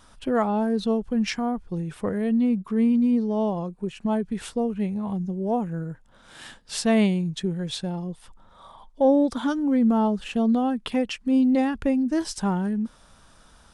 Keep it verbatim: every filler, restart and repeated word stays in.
Her eyes opened sharply for any greeny log which might be floating on the water, saying to herself, "Old Hungry Mouth shall not catch me napping this time."